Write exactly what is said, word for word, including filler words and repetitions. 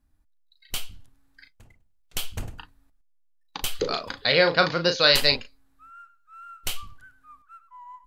Oh, I hear him come from this way, I think.